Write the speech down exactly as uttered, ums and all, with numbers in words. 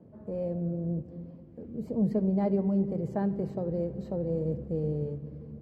Eh, un seminario muy interesante sobre, sobre este,